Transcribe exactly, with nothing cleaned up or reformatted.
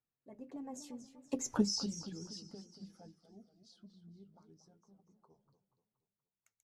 La déclamation expressive du récitatif alto est soulignée par les accords des cordes.